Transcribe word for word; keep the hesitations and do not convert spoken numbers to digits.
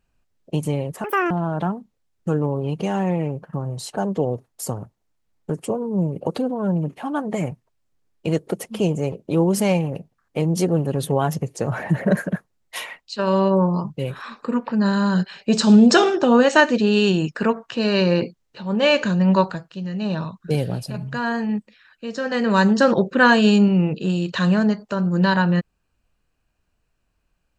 이제 상사랑 별로 얘기할 그런 시간도 없어요. 그래서 좀 어떻게 보면 편한데 이게 또 특히 이제 요새 엠지분들을 좋아하시겠죠. 저, 네. 그렇구나. 이 점점 더 회사들이 그렇게 변해가는 것 같기는 해요. 네, 맞아요. 약간 예전에는 완전 오프라인이 당연했던 문화라면